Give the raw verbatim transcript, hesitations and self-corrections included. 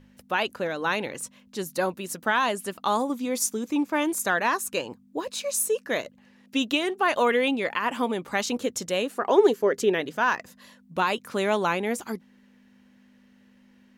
Fight clear aligners. Just don't be surprised if all of your sleuthing friends start asking, what's your secret? Begin by ordering your at-home impression kit today for only fourteen ninety-five. Byte clear aligners are